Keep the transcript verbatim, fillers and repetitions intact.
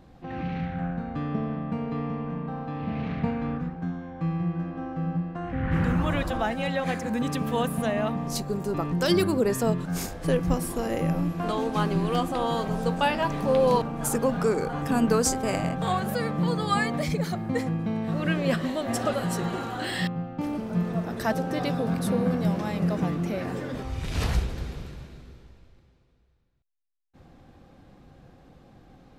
눈물을 좀 많이 흘려가지고 눈이 좀 부었어요. 지금도 막 떨리고 그래서 슬펐어요. 너무 많이 울어서 눈도 빨갛고 すごく感動して 아, 슬퍼도 화이팅 안 돼. 울음이 안 멈춰가지고. 가족들이 보기 좋은 영화인 것 같아요.